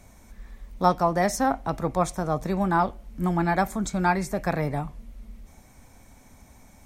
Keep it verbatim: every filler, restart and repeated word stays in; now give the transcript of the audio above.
L'alcaldessa, a proposta del tribunal, nomenarà funcionaris de carrera.